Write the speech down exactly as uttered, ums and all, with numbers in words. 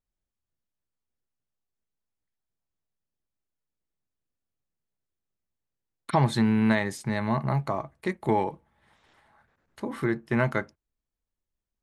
かもしれないですね。まあ、なんか結構、トーフルってなんか